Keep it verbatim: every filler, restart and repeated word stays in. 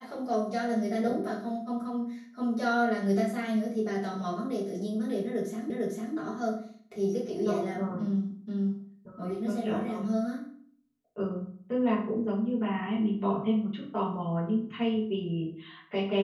không còn cho là người ta đúng và không không không không cho là người ta sai nữa, thì bà tò mò vấn đề, tự nhiên vấn đề nó được sáng nó được sáng tỏ hơn. Thì cái kiểu vậy Rồi, là rồi, ừm, ừm, mọi rồi, việc nó tôi sẽ hiểu rõ ràng rồi. hơn á. Ừ, tức là cũng giống như bà ấy, mình bỏ thêm một chút tò mò nhưng thay vì cái cái